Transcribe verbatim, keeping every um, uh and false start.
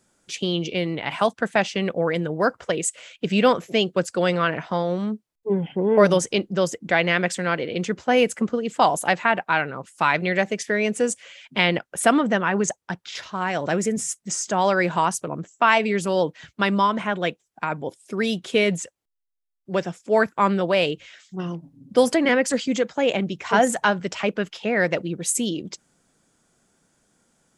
change in a health profession or in the workplace, if you don't think what's going on at home mm-hmm. or those in, those dynamics are not in interplay, it's completely false. I've had, I don't know, five near-death experiences, and some of them I was a child. I was in the Stollery Hospital. I'm five years old. My mom had like uh, well, three kids with a fourth on the way. Wow. Those dynamics are huge at play. And because yes. of the type of care that we received,